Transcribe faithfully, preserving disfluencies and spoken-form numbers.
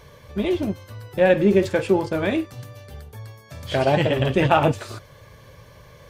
Mesmo? Era briga de cachorro também? Caraca, é muito errado.